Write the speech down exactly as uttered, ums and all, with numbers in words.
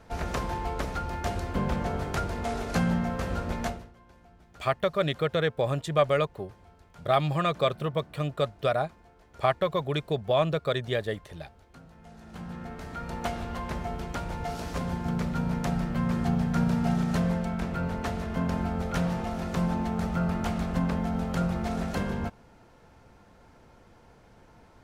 ଫାଟକ ନିକଟରେ ପହଞ୍ଚିବା ବେଳକୁ ବ୍ରାହ୍ମଣ କର୍ତ୍ତୃପକ୍ଷଙ୍କ ଦ୍ୱାରା ଫାଟକଗୁଡ଼ିକୁ ବନ୍ଦ କରିଦିଆଯାଇଥିଲା ।